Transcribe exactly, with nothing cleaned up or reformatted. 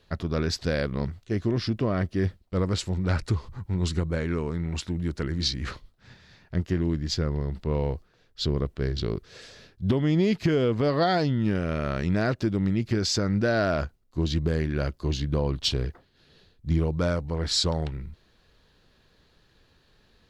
dall'esterno, che hai conosciuto anche per aver sfondato uno sgabello in uno studio televisivo. Anche lui, diciamo, è un po' sovrappeso. Dominique Verragne, in arte Dominique Sanda, Così bella, così dolce, di Robert Bresson.